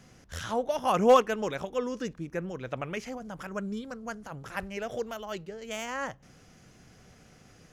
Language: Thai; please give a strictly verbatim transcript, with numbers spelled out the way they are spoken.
เขาก็ขอโทษกันหมดเลยเขาก็รู้สึกผิดกันหมดเลยแต่มันไม่ใช่วันสำคัญวันนี้มันวันสำคัญไงแล้วคนมารออีกเยอะแยะ